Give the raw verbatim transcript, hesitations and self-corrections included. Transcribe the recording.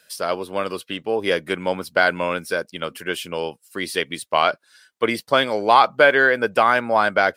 So I was one of those people. He had good moments, bad moments at, you know, traditional free safety spot, but he's playing a lot better in the dime linebacker